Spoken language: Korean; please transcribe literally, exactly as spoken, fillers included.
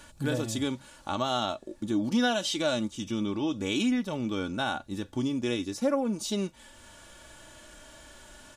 그래서 네. 지금 아마 이제 우리나라 시간 기준으로 내일 정도였나 이제 본인들의 이제 새로운 신